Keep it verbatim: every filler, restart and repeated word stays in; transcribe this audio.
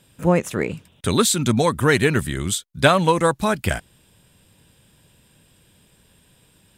point three. To listen to more great interviews, download our podcast.